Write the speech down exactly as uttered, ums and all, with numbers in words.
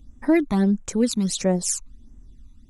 heard them to his mistress.